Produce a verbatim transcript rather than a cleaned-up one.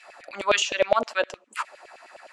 У него еще ремонт в этом